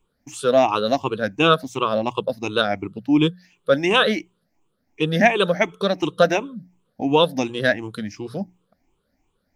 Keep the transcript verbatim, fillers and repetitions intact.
صراع على لقب الهداف، وصراع على لقب افضل لاعب بالبطوله. فالنهائي النهائي لمحب كره القدم هو افضل نهائي ممكن يشوفه.